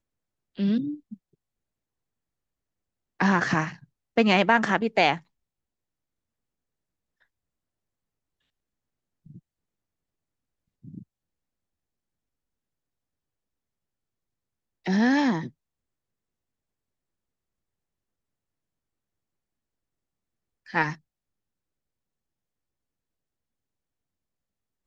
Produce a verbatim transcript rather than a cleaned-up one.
อืมอ่าค่ะเป็นไงบ้างคะพี่แต่อ่าค่ะ